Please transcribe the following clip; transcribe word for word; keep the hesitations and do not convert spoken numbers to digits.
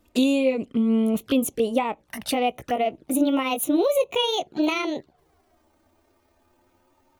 И, в принципе, я, как человек, который занимается музыкой, нам